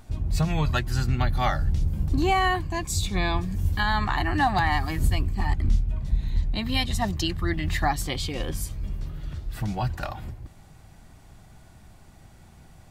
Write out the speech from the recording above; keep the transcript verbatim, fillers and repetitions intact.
Someone was like, this isn't my car. Yeah, that's true. Um, I don't know why I always think that. Maybe I just have deep-rooted trust issues. From what, though?